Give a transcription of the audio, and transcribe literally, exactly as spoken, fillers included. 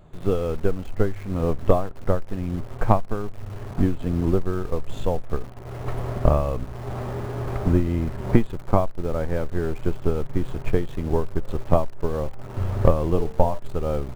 the demonstration of dark darkening copper using liver of sulfur. Uh, the piece of copper that I have here is just a piece of chasing work. It's a top for a, a little box that I've